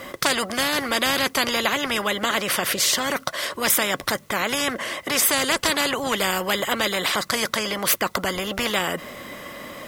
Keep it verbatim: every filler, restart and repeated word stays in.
فلبنان منارة للعلم والمعرفة في الشرق، وسيبقى التعليم رسالتنا الأولى والأمل الحقيقي لمستقبل البلاد.